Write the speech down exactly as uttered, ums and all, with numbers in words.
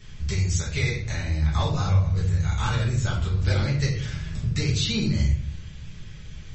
Pensa che eh, Auvaro ha realizzato veramente decine